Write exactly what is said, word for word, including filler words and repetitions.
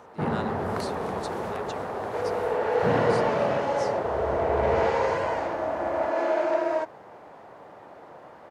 The animals who use magic rods use the fence.